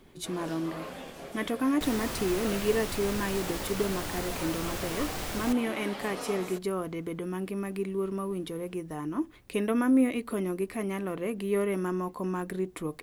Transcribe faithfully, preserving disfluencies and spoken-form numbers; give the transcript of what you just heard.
tich maromre. Ng'ato ka ng'ato matiyo nigi ratiro mar yudo chudo makare kendo maber, mamiyo en kaachiel gi joode bedo mangima gi luor mowinjore gi dhano, kendo mamiyo ikonyogi kanyalore gi yore mamoko mag ritruok